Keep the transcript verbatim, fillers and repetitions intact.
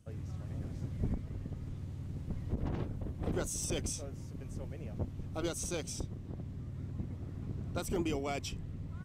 I've got six. There's been so many of them. I've got six. That's going to be a wedge.